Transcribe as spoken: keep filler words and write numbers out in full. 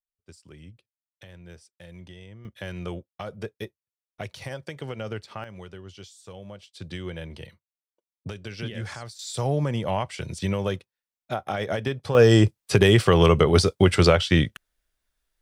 this league and this end game and the, uh, the it, I can't think of another time where there was just so much to do in Endgame. Like there's just, yes. you have so many options, you know, like I, I did play today for a little bit, was which was actually